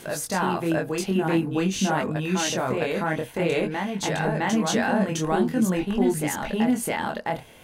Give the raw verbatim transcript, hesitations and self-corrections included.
of staff of T V weeknight news show A Current Affair, and her manager, and her manager drunkenly, drunkenly pulled his penis out, penis out at